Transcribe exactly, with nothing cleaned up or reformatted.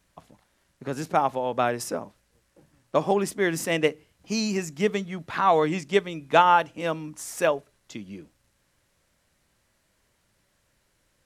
Because it's powerful all by itself. The Holy Spirit is saying that he has given you power. He's giving God himself to you.